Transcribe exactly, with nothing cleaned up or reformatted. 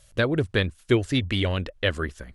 That would have been filthy beyond everything.